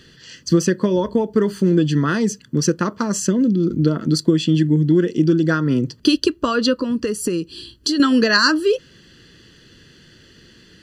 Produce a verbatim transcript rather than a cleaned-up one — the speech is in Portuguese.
Se você coloca ou aprofunda demais, você tá passando do, do, dos coxins de gordura e do ligamento. O que, que pode acontecer? De não grave...